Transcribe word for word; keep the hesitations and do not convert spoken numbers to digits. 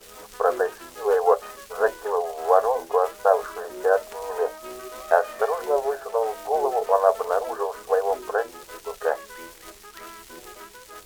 Протащила его, закинув в воронку, оставшуюся от мины. Осторожно высунув голову, он обнаружил своего противника.